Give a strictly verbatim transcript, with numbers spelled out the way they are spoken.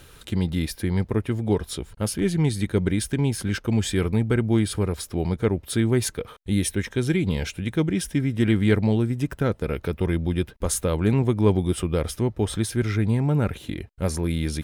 действиями против горцев, а связями с декабристами и слишком усердной борьбой с воровством и коррупцией в войсках. Есть точка зрения, что декабристы видели в Ермолове диктатора, который будет поставлен во главу государства после свержения монархии, а злые языки